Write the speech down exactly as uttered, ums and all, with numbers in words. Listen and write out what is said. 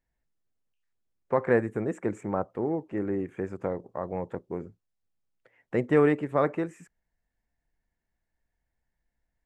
Tu acredita nisso? Que ele se matou, que ele fez outra, alguma outra coisa? Tem teoria que fala que ele se